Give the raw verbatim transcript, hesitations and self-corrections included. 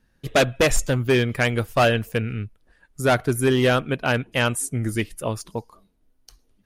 Ich bei bestem Willen keinen Gefallen finden, sagte Silja mit einem ernsten Gesichtsausdruck.